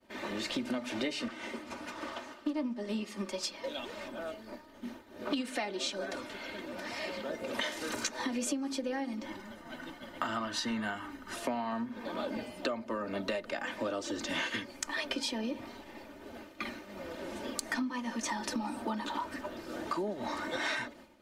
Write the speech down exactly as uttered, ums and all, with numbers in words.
I'm just keeping up tradition. You didn't believe them, did you? You fairly showed them. Have you seen much of the island? Well, I've seen a farm, a dumper, and a dead guy. What else is there? I could show you. Come by the hotel tomorrow at one o'clock. Cool.